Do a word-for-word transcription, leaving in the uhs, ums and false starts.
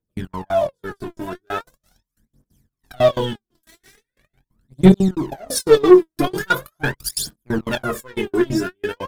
you know, house or something like that. Um, you also don't have cramps for whatever freaking reason, you know.